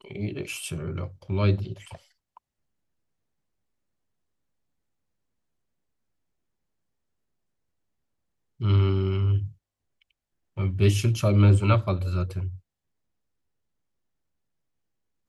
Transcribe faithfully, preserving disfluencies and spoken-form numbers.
İyi de işte öyle kolay değil. Hmm. Beş yıl çay mezuna kaldı zaten.